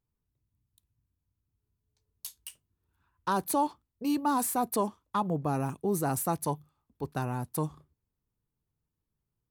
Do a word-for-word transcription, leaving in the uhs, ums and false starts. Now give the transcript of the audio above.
Atọ n'ime asatọ amụbara ụzọ asatọ pụtara atọ.